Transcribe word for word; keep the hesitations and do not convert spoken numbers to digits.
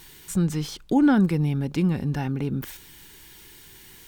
sich unangenehme Dinge in deinem Leben